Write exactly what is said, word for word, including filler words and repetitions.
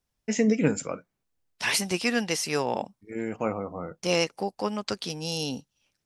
対戦できるんですか、あれ？対戦できるんですよ。ええ、はいはいはい。で、高校の時に、